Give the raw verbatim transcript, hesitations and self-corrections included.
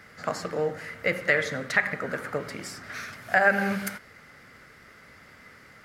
possible if there's no technical difficulties. Um,